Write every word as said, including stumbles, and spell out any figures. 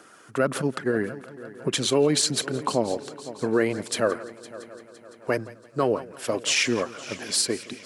a dreadful period which has always since been called the Reign of Terror, when no one felt sure of his safety.